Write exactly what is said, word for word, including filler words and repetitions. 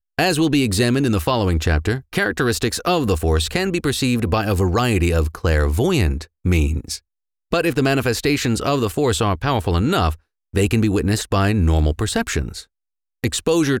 As will be examined in the following chapter, characteristics of the force can be perceived by a variety of clairvoyant means. But if the manifestations of the force are powerful enough, they can be witnessed by normal perceptions. Exposure